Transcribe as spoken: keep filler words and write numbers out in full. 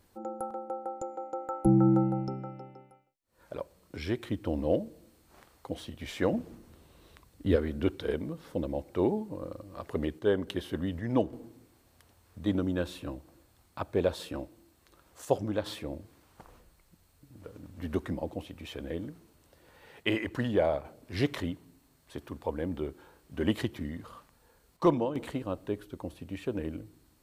Alors, j'écris ton nom, Constitution. Il y avait deux thèmes fondamentaux. Un premier thème qui est celui du nom, dénomination, appellation, formulation du document constitutionnel. Et, et puis il y a j'écris, c'est tout le problème de, de l'écriture. Comment écrire un texte constitutionnel?